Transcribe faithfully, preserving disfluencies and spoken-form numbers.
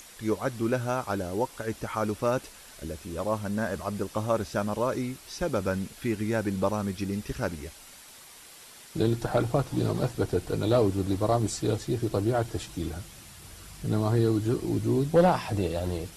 يعد لها على وقع التحالفات التي يراها النائب عبد القهار السامرائي سببا في غياب البرامج الانتخابية. لأن التحالفات اليوم أثبتت أن لا وجود لبرامج سياسية في طبيعة تشكيلها، إنما هي وجود ولا أحد يعني